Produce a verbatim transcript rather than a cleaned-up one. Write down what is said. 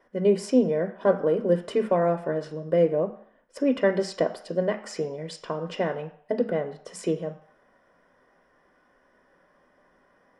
The new senior, Huntley, lived too far off for his lumbago, so he turned his steps to the next senior's, Tom Channing, and demanded to see him.